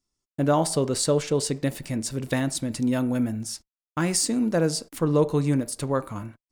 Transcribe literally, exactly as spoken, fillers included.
and also the social significance of advancement in young women's, I assume that is for local units to work on.